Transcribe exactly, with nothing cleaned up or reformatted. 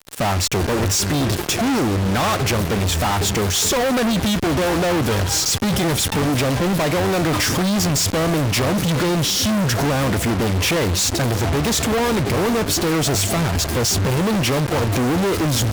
faster, but with speed two, not jumping is faster. So many people don't know this. Speaking of sprint jumping, by going under trees and spamming jump, you gain huge ground if you're being chased. And the biggest one, going upstairs is fast, but spamming jump while doing it is